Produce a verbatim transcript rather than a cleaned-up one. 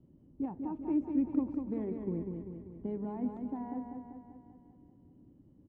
Yeah, puff pastry cooks very quick. They rise fast,